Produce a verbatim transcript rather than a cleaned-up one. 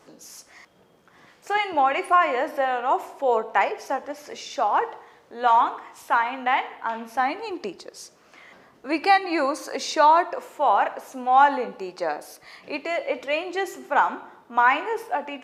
So in modifiers there are of four types, that is short, long, signed and unsigned integers. We can use short for small integers. It, it ranges from minus thirty-two